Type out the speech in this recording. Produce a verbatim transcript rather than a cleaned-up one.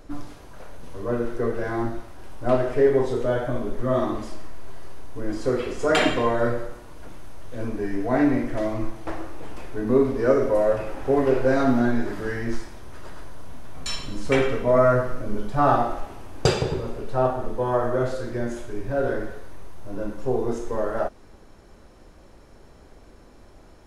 I let it go down. Now the cables are back on the drums. We insert the second bar in the winding cone, remove the other bar, fold it down ninety degrees, insert the bar in the top, let the top of the bar rest against the header, and then pull this bar out.